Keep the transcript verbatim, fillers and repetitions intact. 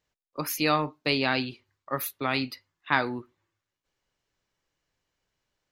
Wthio beiau wrth blaid haw.